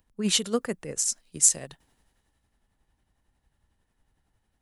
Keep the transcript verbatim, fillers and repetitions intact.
"We should look at this," he said.